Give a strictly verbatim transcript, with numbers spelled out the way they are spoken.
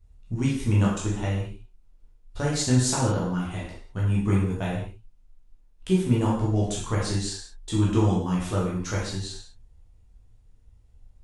Wreath me not with hay, place no salad on my head when you bring the bay. Give me not the water cresses to adorn my flowing tresses.